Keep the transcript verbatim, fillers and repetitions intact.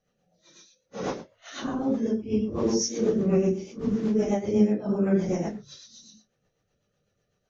how do people still breathe through the weather over there?